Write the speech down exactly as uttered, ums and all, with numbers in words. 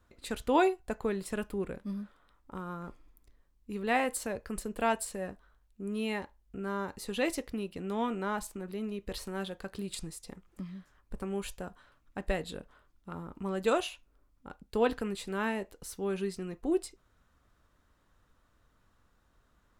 чертой такой литературы mm-hmm. а, является концентрация не на сюжете книги, но на становлении персонажа как личности. Mm-hmm. Потому что, опять же, а, молодежь а, только начинает свой жизненный путь.